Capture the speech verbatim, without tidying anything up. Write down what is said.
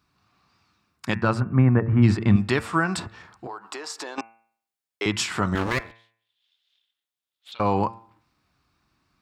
It doesn't mean that he's indifferent or distant from your relationship. So